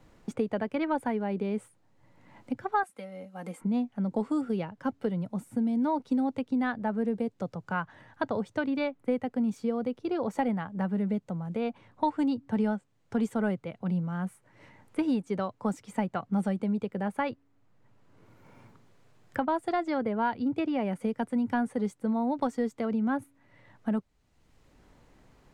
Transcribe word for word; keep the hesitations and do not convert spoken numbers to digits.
していただければ幸いです。でカバースではですね、あのご夫婦やカップルにおすすめの機能的なダブルベッドとか、あとお一人で贅沢に使用できるおしゃれなダブルベッドまで豊富に取り取り揃えております。ぜひ一度公式サイト覗いてみてください。カバースラジオではインテリアや生活に関する質問を募集しております。まあ